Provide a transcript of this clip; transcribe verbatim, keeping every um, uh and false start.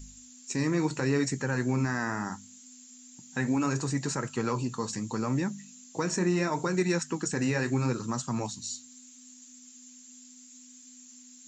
Sí, me gustaría visitar alguna, alguno de estos sitios arqueológicos en Colombia. ¿Cuál sería o cuál dirías tú que sería alguno de los más famosos?